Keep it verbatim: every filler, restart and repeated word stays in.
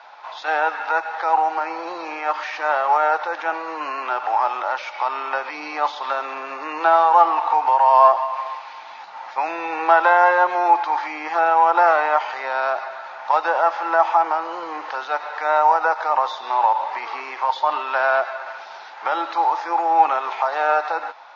سيذكر من يخشى ويتجنبها الأشقى الذي يصلى النار الكبرى ثم لا يموت فيها ولا يحيا قد أفلح من تزكى وذكر اسم ربه فصلى بل تؤثرون الحياة